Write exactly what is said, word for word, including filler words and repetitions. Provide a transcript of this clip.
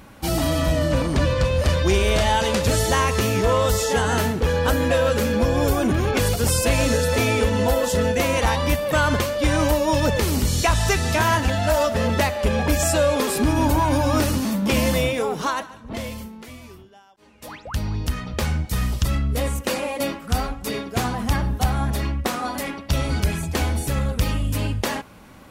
Well, and just like the ocean under the moon, it's the same as the emotion that I get from you. Got the kind of loving that can be so smooth. Give me your heart, make it feel alive. Let's get it crunk, we're gonna have fun on it in this dancery.